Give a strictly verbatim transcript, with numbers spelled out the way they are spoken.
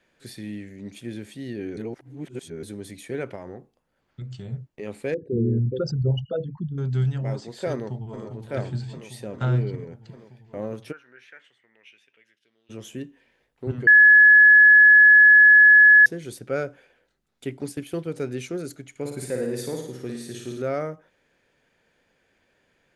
que c'est une philosophie euh, de les homosexuels apparemment. Ok. Et en fait, euh, Et toi, ça te dérange pas du coup de devenir bah, au contraire, homosexuel non. pour, Non, euh, au pour ta contraire. philosophie? Tu sais un peu. Ah, ok. euh, ok. alors, tu vois, je me cherche en ce moment, je sais pas exactement où j'en suis. Donc, Hmm. euh, je sais pas quelle conception toi tu as des choses. Est-ce que tu penses que c'est à la naissance qu'on choisit ces choses-là?